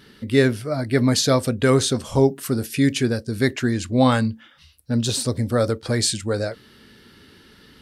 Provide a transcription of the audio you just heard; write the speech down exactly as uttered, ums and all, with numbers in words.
give uh, give myself a dose of hope for the future that the victory is won. And I'm just looking for other places where that